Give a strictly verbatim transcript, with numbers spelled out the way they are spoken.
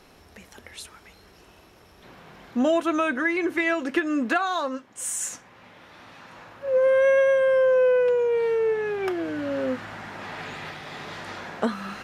Be thunderstorming. Mortimer Greenfield can dance!